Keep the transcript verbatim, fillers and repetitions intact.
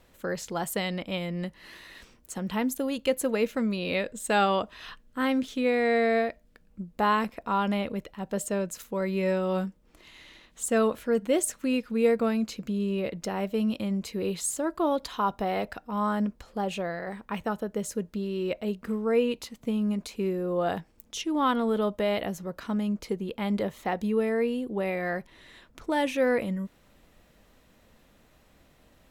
first lesson in sometimes the week gets away from me. So I'm here back on it with episodes for you. So for this week, we are going to be diving into a circle topic on pleasure. I thought that this would be a great thing to chew on a little bit as we're coming to the end of February, where pleasure and